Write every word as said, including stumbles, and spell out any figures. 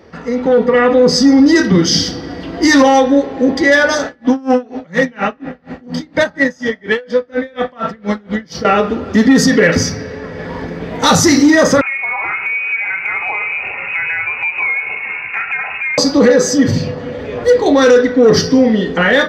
encontravam-se unidos, e logo o que era do reinado, o que pertencia à igreja, também era patrimônio do Estado e vice-versa. A seguir, essa do Recife. E como era de costume à época,